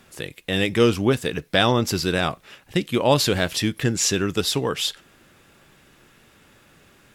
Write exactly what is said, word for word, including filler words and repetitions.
I think, and it goes with it. It balances it out. I think you also have to consider the source.